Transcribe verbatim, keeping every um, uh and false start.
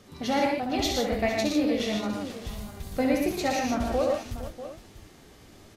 Жарик помешивать до окончания режима. Поместить чашу на вход.